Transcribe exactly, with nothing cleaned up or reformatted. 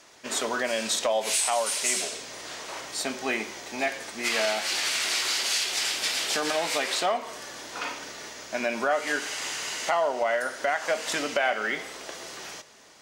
And so we're going to install the power cable. Simply connect the uh, terminals like so, and then route your power wire back up to the battery.